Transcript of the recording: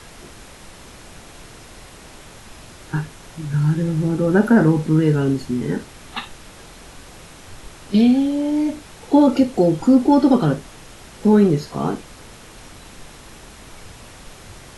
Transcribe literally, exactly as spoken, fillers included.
あ、なるほど。だからロープウェイがあるんですね。ええ、ここは結構空港とかから遠いんですか？